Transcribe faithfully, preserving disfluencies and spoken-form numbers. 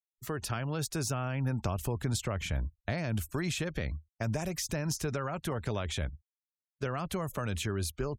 For timeless design and thoughtful construction, and free shipping, and that extends to their outdoor collection. Their outdoor furniture is built